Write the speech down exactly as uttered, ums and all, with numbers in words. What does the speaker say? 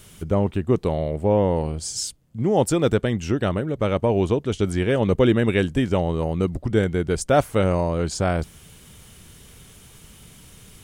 Donc, écoute, on va... Nous, on tire notre épingle du jeu quand même là, par rapport aux autres. Là, je te dirais, on n'a pas les mêmes réalités. On, on a beaucoup de, de, de staff. Euh, ça...